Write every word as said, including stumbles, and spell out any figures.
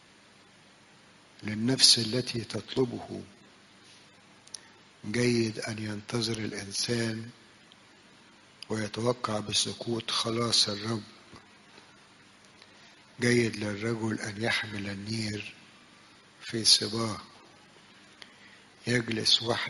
للنفس التي تطلبه. جيد أن ينتظر الإنسان ويتوقع بسكوت خلاص الرب. جيد للرجل أن يحمل النير في صباه، يجلس وحده